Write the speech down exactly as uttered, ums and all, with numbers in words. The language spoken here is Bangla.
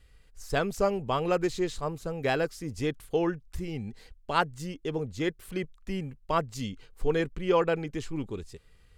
স্যামসাং বাংলাদেশে স্যামসাং গ্যালাক্সি জেড ফোল্ড তিন পাঁচ জি এবং জেড ফ্লিপ তিন পাঁচ জি ফোনের প্রি অর্ডার নিতে শুরু করেছে